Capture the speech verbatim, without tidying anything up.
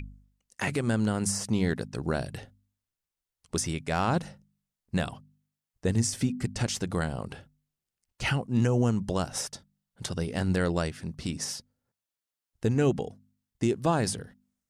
Agamemnon sneered at the red. Was he a god? No. Then his feet could touch the ground. Count no one blessed until they end their life in peace. The noble, the advisor,